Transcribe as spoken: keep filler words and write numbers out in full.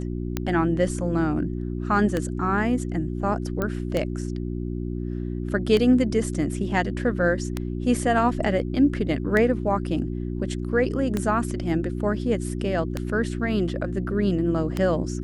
and on this alone, Hans's eyes and thoughts were fixed. Forgetting the distance he had to traverse, he set off at an impudent rate of walking, which greatly exhausted him before he had scaled the first range of the green and low hills.